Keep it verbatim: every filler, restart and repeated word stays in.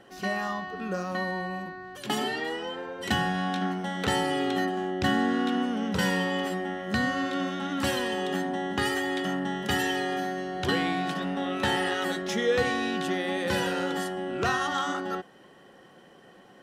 Down below. Raised in the land of cages.